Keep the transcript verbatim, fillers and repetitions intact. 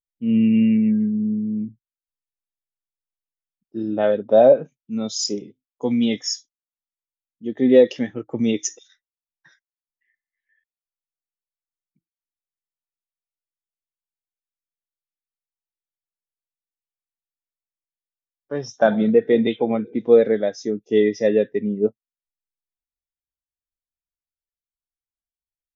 Mm, la verdad, no sé. Con mi ex. Yo creería que mejor con mi ex. Pues también depende como el tipo de relación que se haya tenido.